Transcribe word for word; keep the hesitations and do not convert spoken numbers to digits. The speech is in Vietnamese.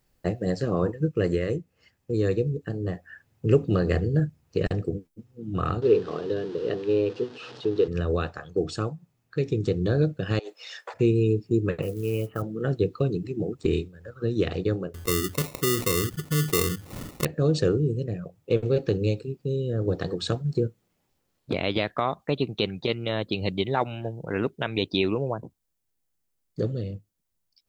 Tải mạng xã hội nó rất là dễ. Bây giờ giống như anh nè, lúc mà rảnh á, thì anh cũng mở cái điện thoại lên để anh nghe cái chương trình là Quà tặng cuộc sống. Cái chương trình đó rất là hay. Khi khi mà em nghe xong nó sẽ có những cái mẫu chuyện mà nó có thể dạy cho mình từ cách cư xử, cách nói chuyện, cách đối xử như thế nào. Em có từng nghe cái cái Quà tặng cuộc sống chưa? Dạ dạ có cái chương trình trên ờ, truyền hình Vĩnh Long là lúc năm giờ chiều đúng không anh? Đúng rồi em.